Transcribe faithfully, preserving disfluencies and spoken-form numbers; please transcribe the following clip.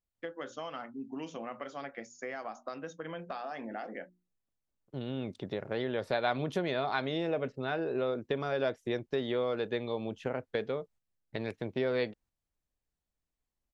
cualquier persona, incluso una persona que sea bastante experimentada en el área. Mm, qué terrible, o sea, da mucho miedo. A mí en lo personal, lo- el tema de los accidentes yo le tengo mucho respeto en el sentido de